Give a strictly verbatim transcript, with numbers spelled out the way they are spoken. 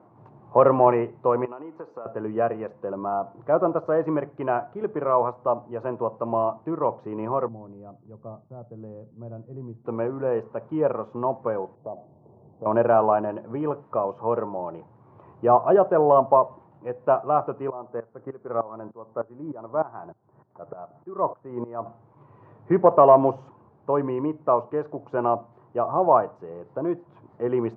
hormonitoiminnan itsesäätelyjärjestelmää. Käytän tässä esimerkkinä kilpirauhasta ja sen tuottamaa tyroksiinihormonia, joka säätelee meidän elimistömme yleistä kierrosnopeutta. Se on eräänlainen vilkkaushormoni. Ja ajatellaanpa, että lähtötilanteessa kilpirauhanen tuottaisi liian vähän tätä tyroksiinia. Hypotalamus toimii mittauskeskuksena ja havaitsee, että nyt elimistö